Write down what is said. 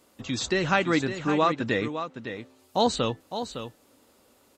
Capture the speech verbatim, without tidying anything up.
to stay hydrated throughout the day. Also, also,